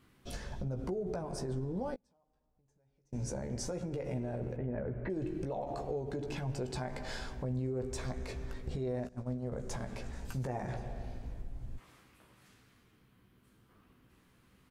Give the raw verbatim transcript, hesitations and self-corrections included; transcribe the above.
And the ball bounces right up into the hitting zone, so they can get in a, you know, a good block or good counter-attack when you attack here and when you attack there.